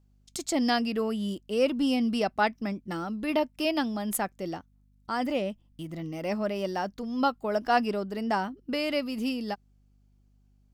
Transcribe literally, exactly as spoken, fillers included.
ಇಷ್ಟ್ ಚೆನ್ನಾಗಿರೋ ಈ ಏರ್.ಬಿ.ಎನ್.ಬಿ. ಅಪಾರ್ಟ್‌ಮೆಂಟ್‌ನ ಬಿಡಕ್ಕೇ ನಂಗ್ ಮನ್ಸಾಗ್ತಿಲ್ಲ, ಆದ್ರೆ ಇದ್ರ ನೆರೆಹೊರೆಯೆಲ್ಲ ತುಂಬಾ ಕೊಳಕಾಗಿರೋದ್ರಿಂದ ಬೇರೆ ವಿಧಿ ಇಲ್ಲ.